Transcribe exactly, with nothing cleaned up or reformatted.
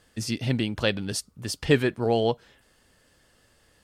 is him being played in this this pivot role.